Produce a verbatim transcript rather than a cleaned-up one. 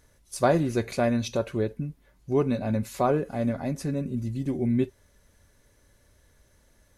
Zwei dieser kleinen Statuetten wurden in einem Fall einem einzelnen Individuum mit